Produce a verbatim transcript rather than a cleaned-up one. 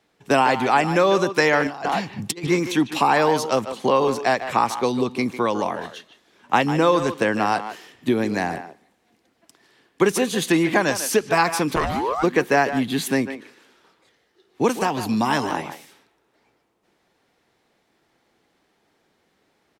than I do. I know that they are not digging through piles of clothes at Costco looking for a large. I know that they're not doing that. But it's interesting, you kind of sit back sometimes, look at that, and you just think, what if that was my life?